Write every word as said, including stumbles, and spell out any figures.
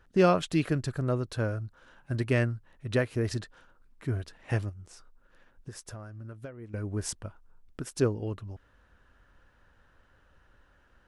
The Archdeacon took another turn, and again ejaculated, "Good heavens!" this time in a very low whisper, but still audible.